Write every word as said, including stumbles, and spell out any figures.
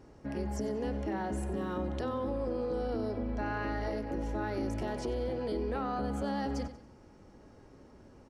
It's in the past now, don't look back. The fire's catching and all that's left to